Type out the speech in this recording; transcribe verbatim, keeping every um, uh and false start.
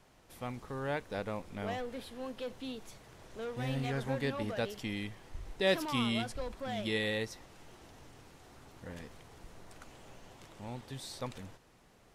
If I'm correct, I don't know. Well, this won't get beat. Lorraine yeah, you guys won't get nobody. beat. That's key. That's Come key. On, let's go play. Yes. Right. Well, do something.